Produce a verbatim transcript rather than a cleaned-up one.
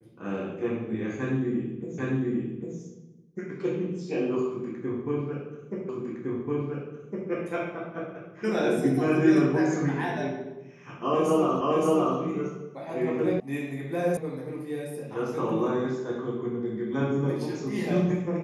آه كان يخلي يخلي يخلي أخته تكتبه لنا وتكتبه لنا ترى نسيت ونجيب لها أختك زي لازم تعزم البوكسري. معانا. اه يا والله اسطى، الع- اه يا والله اسطى العظيم يا والله، اسطى. وحياة ايوه ربنا ن- نجيب لها يا اسطى ونعملوا فيها يا اسطى اللي يا اسطى عملناه والله كله. يا اسطى كن- كنا بنجيب لها فينا البوكسري. بتشفيها.